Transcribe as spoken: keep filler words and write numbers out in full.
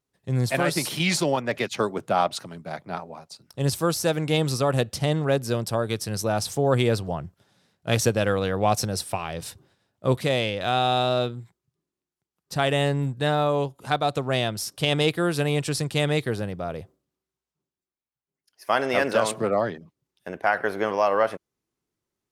In his and first, I think he's the one that gets hurt with Dobbs coming back, not Watson. In his first seven games, Lazard had ten red zone targets. In his last four, he has one. I said that earlier. Watson has five. Okay. Uh, tight end, no. How about the Rams? Cam Akers? Any interest in Cam Akers, anybody? He's fine in the How end zone. How desperate are you? And the Packers are going to have a lot of rushing.